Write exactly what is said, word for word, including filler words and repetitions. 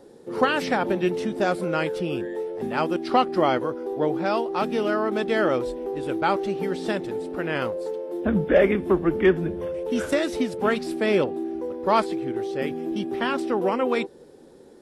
Crash happened in two thousand nineteen, and now the truck driver, Rohel Aguilera Medeiros, is about to hear sentence pronounced. I'm begging for forgiveness. He says his brakes failed, but prosecutors say he passed a runaway